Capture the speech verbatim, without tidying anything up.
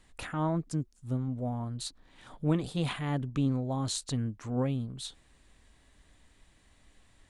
counted them once when he had been lost in dreams.